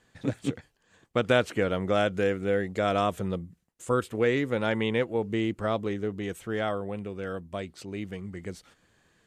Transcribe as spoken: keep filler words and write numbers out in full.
That's right. But that's good. I'm glad they they got off in the first wave, and I mean, it will be probably there'll be a three-hour window there of bikes leaving because